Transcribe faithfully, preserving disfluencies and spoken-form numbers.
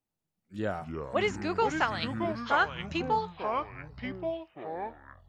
Yeah. yeah. What is Google what selling? Is Google huh? Selling? People? Huh? People? Huh?